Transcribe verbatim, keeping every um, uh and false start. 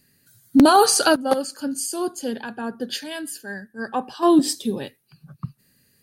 Most of those consulted about the transfer were opposed to it.